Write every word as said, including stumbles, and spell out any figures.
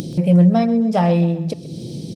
thì mình mang giày